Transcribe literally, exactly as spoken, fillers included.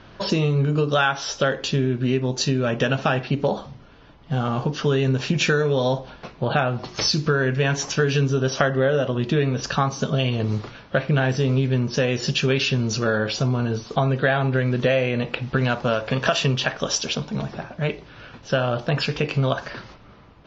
seeing Google Glass start to be able to identify people. Uh, hopefully in the future we'll we'll have super advanced versions of this hardware that'll be doing this constantly and recognizing even, say, situations where someone is on the ground during the day and it could bring up a concussion checklist or something like that, right? So thanks for taking a look.